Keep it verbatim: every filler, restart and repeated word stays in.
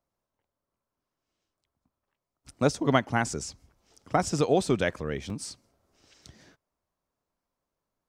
Let's talk about classes. Classes are also declarations.